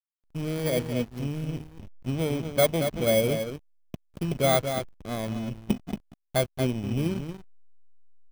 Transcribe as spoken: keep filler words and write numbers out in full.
here as you do, you will double play. Two dots, um, actually move